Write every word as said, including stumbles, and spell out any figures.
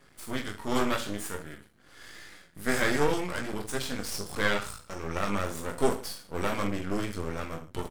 צפוי בכל מה שמסביב. והיום אני רוצה שנשוחח על עולם ההזרקות, עולם המילוי ועולם הבוט.